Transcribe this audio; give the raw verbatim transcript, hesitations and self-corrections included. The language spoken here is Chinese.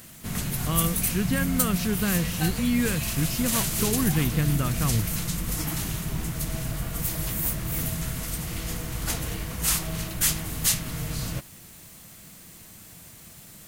呃，时间呢是在十一月十七号周日这一天的上午。